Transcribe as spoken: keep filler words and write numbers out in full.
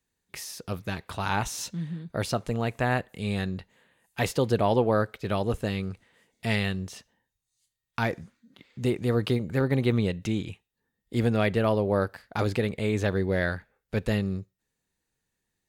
of that class mm-hmm. or something like that. And I still did all the work, did all the thing. And I, they, they were getting, they were going to give me a D, even though I did all the work. I was getting A's everywhere, but then